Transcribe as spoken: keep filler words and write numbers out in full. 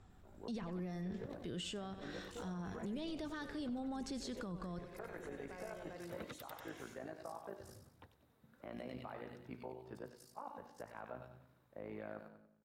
咬人，比如说，呃，你愿意的话，可以摸摸这只狗狗。And they invited people to this office to have a, a uh,